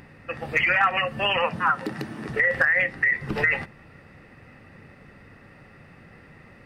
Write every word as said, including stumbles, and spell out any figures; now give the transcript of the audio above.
Porque yo hablo todos los lados de esa gente.